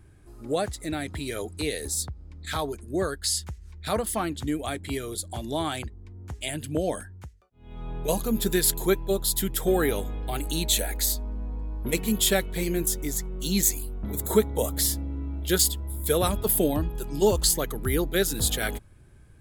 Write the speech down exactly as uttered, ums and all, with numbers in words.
what an I P O is, how it works, how to find new I P Os online, and more. Welcome to this QuickBooks tutorial on eChecks. Making check payments is easy with QuickBooks. Just fill out the form that looks like a real business check